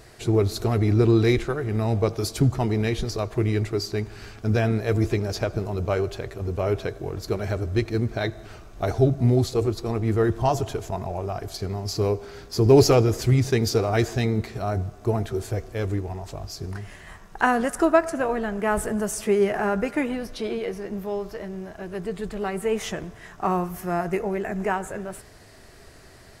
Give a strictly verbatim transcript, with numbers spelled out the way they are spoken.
So it's going to be a little later, you know, but those two combinations are pretty interesting. And then everything that's happened on the biotech, on the biotech world, is going to have a big impact. I hope most of it's going to be very positive on our lives, you know. So, so those are the three things that I think are going to affect every one of us, you know. Uh, let's go back to the oil and gas industry. Uh, Baker Hughes G E is involved in uh, the digitalization of uh, the oil and gas industry.